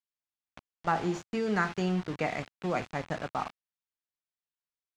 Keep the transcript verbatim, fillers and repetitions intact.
but it's still nothing to get too excited about